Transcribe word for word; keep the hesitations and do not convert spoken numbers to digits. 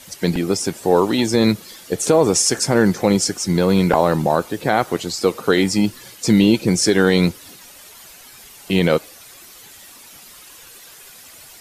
It's been delisted for a reason. It still has a six hundred twenty-six million dollars market cap, which is still crazy to me considering, you know,